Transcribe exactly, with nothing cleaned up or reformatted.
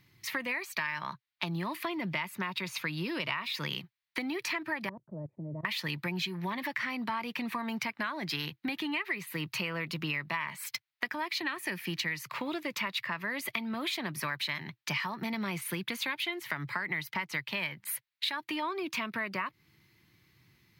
for their style. And you'll find the best mattress for you at Ashley. The new Tempur-Adapt collection at Ashley brings you one-of-a-kind body-conforming technology, making every sleep tailored to be your best. The collection also features cool-to-the-touch covers and motion absorption to help minimize sleep disruptions from partners, pets, or kids. Shop the all-new Tempur-Adapt